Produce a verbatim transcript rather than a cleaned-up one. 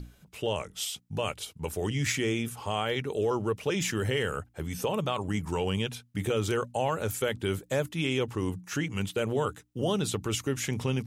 Plugs. But before you shave, hide, or replace your hair, have you thought about regrowing it? Because there are effective F D A-approved treatments that work. One is a prescription clinically